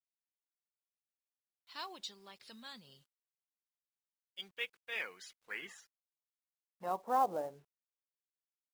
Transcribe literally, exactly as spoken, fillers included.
How would you like the money? In big bills, please. No problem.